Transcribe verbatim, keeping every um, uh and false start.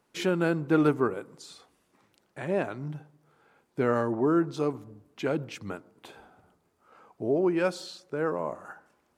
and deliverance, and there are words of judgment. Oh, yes, there are.